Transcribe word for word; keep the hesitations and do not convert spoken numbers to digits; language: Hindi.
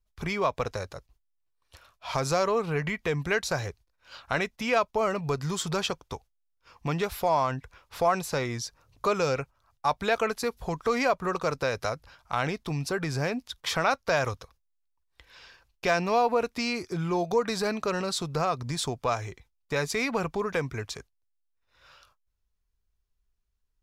फ्री वापरता येतात. हजारो रेडी टेम्पलेट्स आहेत आणि ती आपण बदलू सुद्धा शकतो. म्हणजे font, font size, colour, आपल्याकडचे फोटोही upload करता येतात आणि तुमचं डिझाईन क्षणात तयार होतं. कॅनवावरती लोगो डिझाईन करणं सुद्धा अगदी सोपं आहे. त्याचेही भरपूर टेम्पलेट्स आहेत.